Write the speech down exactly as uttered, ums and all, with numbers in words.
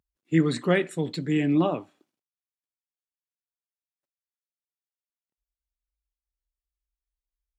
He was grateful to be in love.